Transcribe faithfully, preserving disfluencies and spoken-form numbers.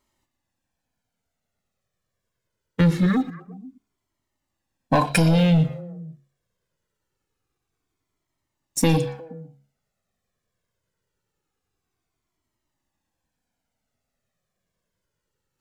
Ujú. Ok, sí.